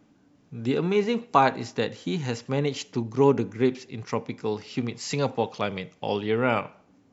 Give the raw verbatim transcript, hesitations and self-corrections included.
The amazing part is that he has managed to grow the grapes in tropical humid Singapore climate all year round